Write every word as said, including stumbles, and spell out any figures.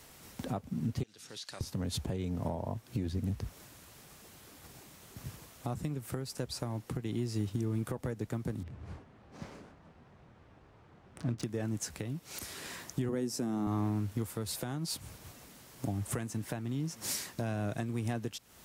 up until the first customer is paying or using it? I think the first steps are pretty easy. You incorporate the company. Until then, it's okay. You raise uh, your first funds, or friends and families, uh, and we had the